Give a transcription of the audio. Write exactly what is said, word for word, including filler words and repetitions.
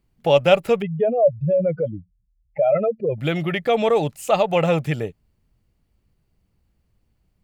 ପଦାର୍ଥ ବିଜ୍ଞାନ ଅଧ୍ୟୟନ କଲି, କାରଣ ପ୍ରୋବ୍ଲେମଗୁଡ଼ିକ ମୋର ଉତ୍ସାହ ବଢ଼ାଉଥିଲେ।